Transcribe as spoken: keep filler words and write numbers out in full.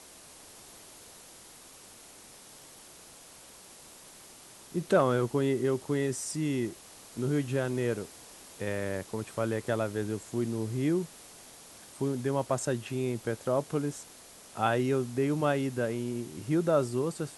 Então, eu, conhe- eu conheci no Rio de Janeiro, é, como eu te falei aquela vez, eu fui no Rio, fui, dei uma passadinha em Petrópolis, aí eu dei uma ida em Rio das Ostras,